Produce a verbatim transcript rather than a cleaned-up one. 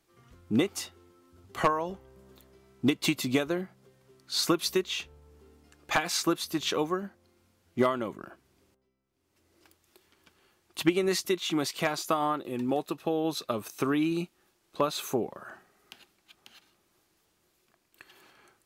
knit, purl, knit two together, slip stitch, pass slip stitch over, yarn over. To begin this stitch, you must cast on in multiples of three plus four.